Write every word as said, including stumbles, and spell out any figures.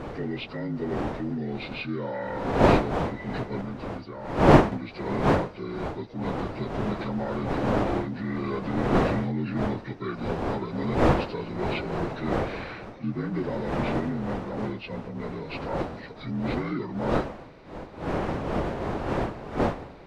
per lo scandalo che uno si sia messo principalmente in Italia, quindi strade, qualcuno ha pensato di chiamare in giro a dire genologi in ortopedia, vabbè non è che sta diverso perché dipende dalla visione che abbiamo del Santa Maria della Scala, i musei ormai